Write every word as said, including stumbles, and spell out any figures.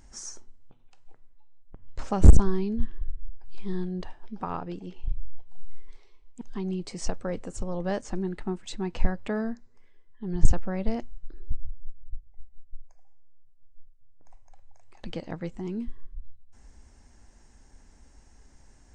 plus sign and Bobby. I need to separate this a little bit, so I'm going to come over to my character. I'm going to separate it. Got to get everything.